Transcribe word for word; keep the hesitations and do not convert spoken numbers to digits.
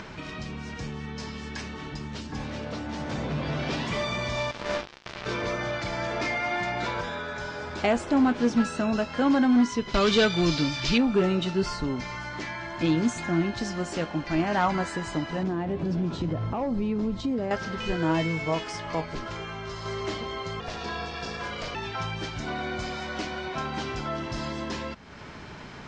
Esta é uma transmissão da Câmara Municipal de Agudo, Rio Grande do Sul. Em instantes você acompanhará uma sessão plenária transmitida ao vivo direto do plenário Vox Populi.